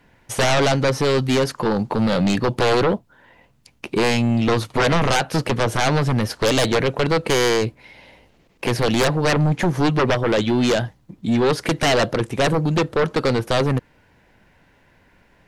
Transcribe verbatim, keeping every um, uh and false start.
Estaba hablando hace dos días con, con mi amigo Pedro en los buenos ratos que pasábamos en la escuela. Yo recuerdo que, que solía jugar mucho fútbol bajo la lluvia. ¿Y vos qué tal? ¿Practicabas algún deporte cuando estabas en...